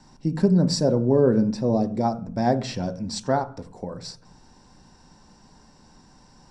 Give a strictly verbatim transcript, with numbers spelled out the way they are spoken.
He couldn't have said a word until I'd got the bag shut and strapped, of course.